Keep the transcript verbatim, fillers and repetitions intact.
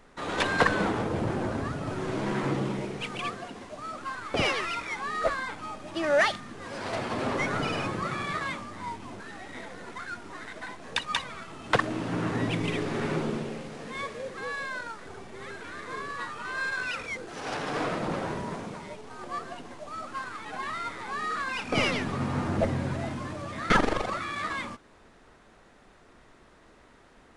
You're right.